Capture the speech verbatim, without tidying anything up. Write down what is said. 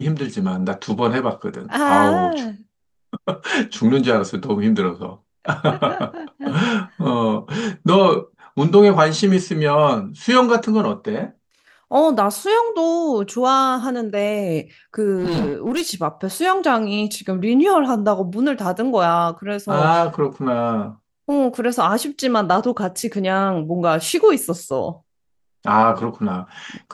힘들지만 나 두 번 해봤거든. 아우, 죽, 아, 죽는 줄 알았어. 너무 힘들어서. 어, 너 운동에 관심 있으면 수영 같은 건 어때? 어, 나 수영도 좋아하는데, 그, 응. 우리 집 앞에 수영장이 지금 리뉴얼 한다고 문을 닫은 거야. 그래서, 아, 그렇구나. 어, 그래서 아쉽지만 나도 같이 그냥 뭔가 쉬고 있었어. 아, 그렇구나.